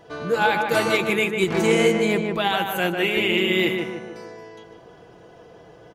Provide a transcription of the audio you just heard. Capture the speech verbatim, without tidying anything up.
Ну а кто не крикнет «тени, пацаны»?